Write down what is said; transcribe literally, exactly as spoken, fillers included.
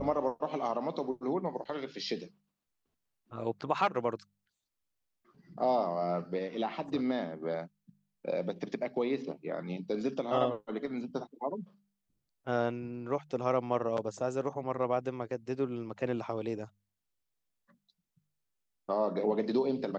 مره بروح الاهرامات وابو الهول، ما بروحهاش غير في الشتاء. آه، وبتبقى حر برضه. اه ب... الى حد صح. ما ب... آه، بس بتبقى كويسه. يعني انت نزلت الهرم اه قبل كده؟ نزلت تحت الهرم؟ آه، رحت الهرم مرة اه بس عايز اروحه مرة بعد ما جددوا المكان اللي حواليه ده. اه ج- وجددوه امتى